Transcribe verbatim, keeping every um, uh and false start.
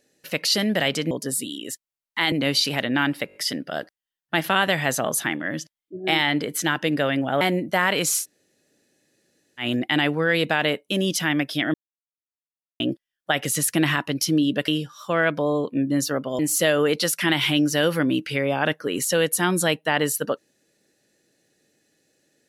fiction, but I didn't disease. And no, she had a nonfiction book. My father has Alzheimer's, mm-hmm. and it's not been going well. And that is fine. And I worry about it anytime I can't remember. Like, is this going to happen to me? But horrible, miserable. And so it just kind of hangs over me periodically. So it sounds like that is the book.